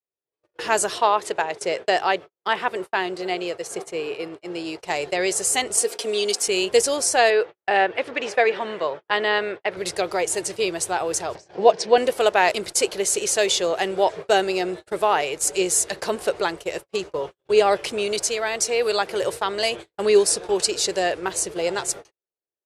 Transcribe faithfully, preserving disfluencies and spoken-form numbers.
has a heart about it that I I haven't found in any other city in, in the U K. There is a sense of community. There's also, um, everybody's very humble, and um, everybody's got a great sense of humour, so that always helps. What's wonderful about, in particular, City Social and what Birmingham provides is a comfort blanket of people. We are a community around here. We're like a little family, and we all support each other massively, and that's